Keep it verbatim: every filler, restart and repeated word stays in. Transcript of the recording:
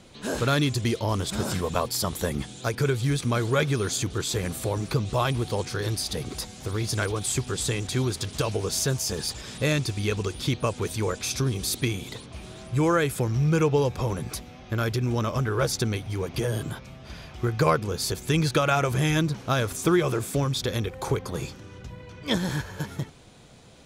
But I need to be honest with you about something. I could have used my regular Super Saiyan form combined with Ultra Instinct. The reason I went Super Saiyan two is to double the senses, and to be able to keep up with your extreme speed. You're a formidable opponent, and I didn't want to underestimate you again. Regardless, if things got out of hand, I have three other forms to end it quickly.